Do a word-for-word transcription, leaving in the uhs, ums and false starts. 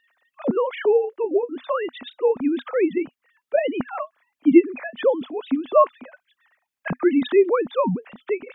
I'm not sure but what the scientists thought he was crazy, but anyhow, he didn't catch on to what he was laughing at, and pretty soon went on with his digging.